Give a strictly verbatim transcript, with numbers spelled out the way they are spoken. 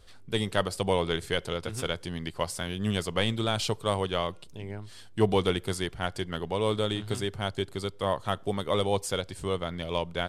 de inkább ezt a baloldali félterületet uh-huh. szereti mindig használni. Nyújaz a beindulásokra, hogy a Igen. jobboldali középhátvéd meg a baloldali uh-huh. középhátvéd között a Gakpo meg alapból ott szereti fölvenni a labdát.